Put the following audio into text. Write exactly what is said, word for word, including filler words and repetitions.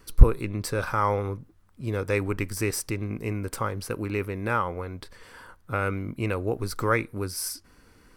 put into how, you know, they would exist in, in the times that we live in now. And, um, you know, what was great was